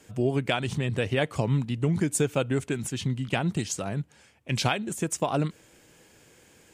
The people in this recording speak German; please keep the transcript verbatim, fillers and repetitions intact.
Labore gar nicht mehr hinterherkommen. Die Dunkelziffer dürfte inzwischen gigantisch sein. Entscheidend ist jetzt vor allem,